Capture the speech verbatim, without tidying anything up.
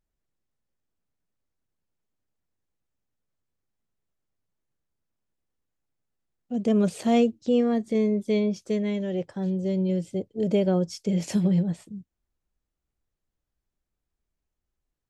あ、でも最近は全然してないので完全に腕、腕が落ちてると思いますね。